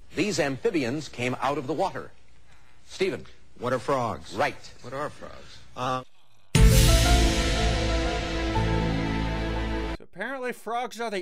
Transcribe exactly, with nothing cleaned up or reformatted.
These amphibians came out of the water. Stephen. What are frogs? Right. What are frogs? Uh, so apparently frogs are the